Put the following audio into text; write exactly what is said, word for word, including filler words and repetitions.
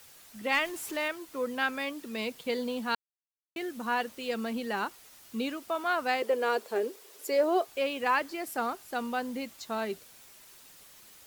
Grand slam tournament में खेलनिहार अखिल भारतीय महिला निरुपमा वैद्यनाथन सेहो एहि राज्यसँ सम्बन्धित छथि।